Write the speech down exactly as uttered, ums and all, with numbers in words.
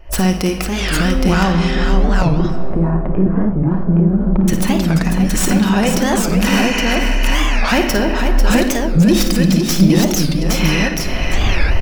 Zeitig, Zeitig, wow, wow, wow. Zur Zeit vergangen ist denn heute, heute, heute, heute, heute nicht meditiert,